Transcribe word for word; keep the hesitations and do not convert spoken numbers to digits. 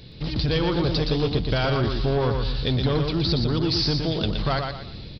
Today we're going to take a look at battery four and go through some really simple and practical